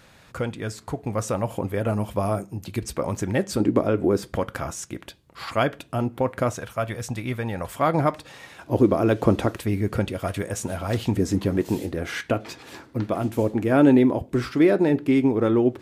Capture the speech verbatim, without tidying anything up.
könnt ihr es gucken, was da noch und wer da noch war. Die gibt es bei uns im Netz und überall, wo es Podcasts gibt. Schreibt an podcast at radio essen punkt de, wenn ihr noch Fragen habt. Auch über alle Kontaktwege könnt ihr Radio Essen erreichen. Wir sind ja mitten in der Stadt und beantworten gerne, nehmen auch Beschwerden entgegen oder Lob.